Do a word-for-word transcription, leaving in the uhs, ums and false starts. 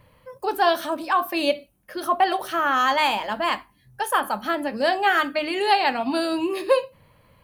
กูเจอเขาที่ออฟฟิศคือเขาเป็นลูกค้าแหละแล้วแบบก็สานสัมพันธ์จากเรื่องงานไปเรื่อยๆอะเนาะมึง